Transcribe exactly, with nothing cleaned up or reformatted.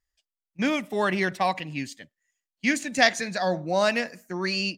Moving forward here, talking Houston. Houston Texans are one, three,